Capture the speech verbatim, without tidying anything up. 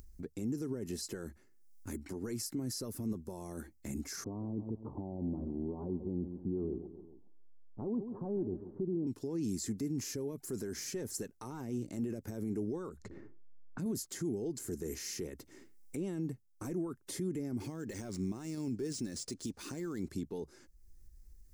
but into the register, I braced myself on the bar and tried to calm my rising fury. I was tired of shitty employees who didn't show up for their shifts that I ended up having to work. I was too old for this shit, and I'd worked too damn hard to have my own business to keep hiring people